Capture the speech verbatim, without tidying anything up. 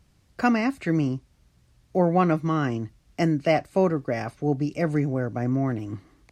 Come after me, or one of mine, and that photograph will be everywhere by morning.